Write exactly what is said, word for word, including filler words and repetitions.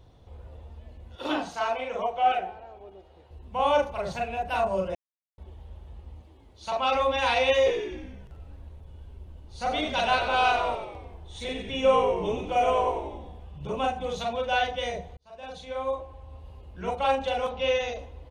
शामिल होकर बहुत प्रसन्नता हो रही। समारोह में आए सभी कलाकारों, शिल्पियों, बुनकरों, धुमंतु समुदाय के सदस्यों, लोकांचलों के